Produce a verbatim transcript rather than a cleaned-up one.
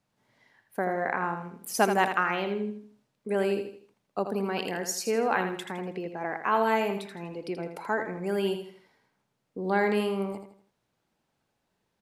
For um, some that I'm really opening my ears to, I'm trying to be a better ally. I'm trying to do my part and really learning